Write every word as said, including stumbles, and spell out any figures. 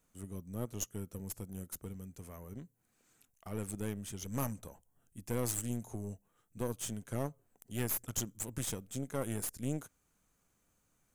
wygodna, troszkę tam ostatnio eksperymentowałem, ale wydaje mi się, że mam to. I teraz w linku do odcinka jest, znaczy w opisie odcinka jest link